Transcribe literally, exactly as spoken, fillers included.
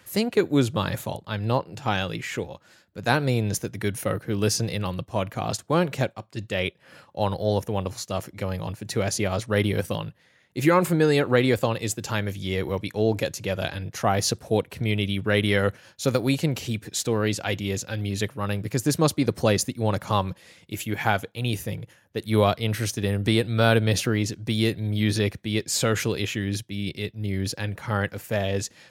think it was my fault. I'm not entirely sure. But that means that the good folk who listen in on the podcast weren't kept up to date on all of the wonderful stuff going on for two S E R's Radiothon. If you're unfamiliar, Radiothon is the time of year where we all get together and try support community radio so that we can keep stories, ideas, and music running, because this must be the place that you want to come if you have anything that you are interested in, be it murder mysteries, be it music, be it social issues, be it news and current affairs.